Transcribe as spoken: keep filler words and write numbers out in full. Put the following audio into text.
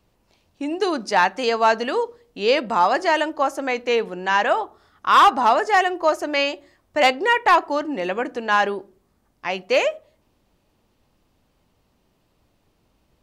హిందూ జాతీయవాదులు ఏ భావజాలం కోసమైతే ఉన్నారో ఆ భావజాలం కోసమే ప్రజ్ఞా ఠాకూర్ నిలబడుతున్నారు. అయితే